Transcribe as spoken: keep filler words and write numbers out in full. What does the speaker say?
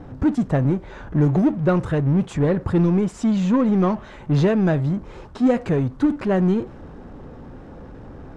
petite année, le groupe d'entraide mutuelle prénommé si joliment J'aime ma vie, qui accueille toute l'année